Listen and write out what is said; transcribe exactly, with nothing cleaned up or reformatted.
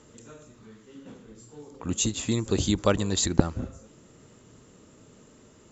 включить фильм плохие парни навсегда